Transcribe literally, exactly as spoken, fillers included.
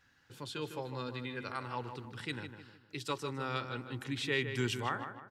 van Silvan, uh, die hij net aanhaalde te beginnen. Is dat een, uh, een, een cliché dus waar?